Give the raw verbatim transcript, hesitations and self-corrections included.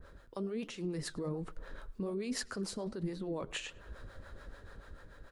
On reaching this grove, Maurice consulted his watch.